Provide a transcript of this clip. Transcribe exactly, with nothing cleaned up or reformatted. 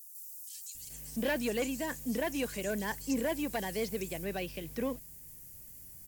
Radio Lérida, Radio Gerona y Radio Panadés de Villanueva y Geltrú